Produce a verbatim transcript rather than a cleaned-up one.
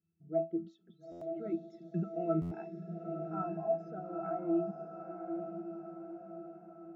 records straight on that. Um, also, I